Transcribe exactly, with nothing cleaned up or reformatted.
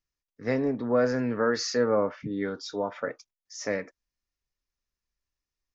"Then it wasn't very civil of you to offer it," said